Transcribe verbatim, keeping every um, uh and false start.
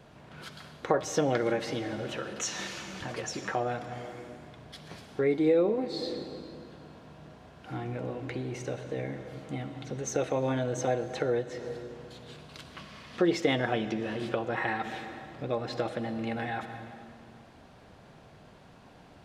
Parts similar to what I've seen in other turrets, I guess you'd call that. Radios. I got a little P E stuff there. Yeah, so this stuff all going to the side of the turret. Pretty standard how you do that. You build a half with all the stuff and then the other half